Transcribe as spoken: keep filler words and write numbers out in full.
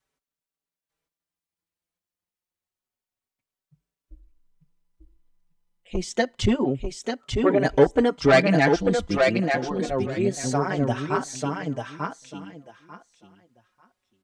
Okay, step two. Okay, step two. We're gonna open up Dragon Naturally Speaking. Dragon Naturally Speaking. Reassign the hot sign. The hot sign. The hot sign.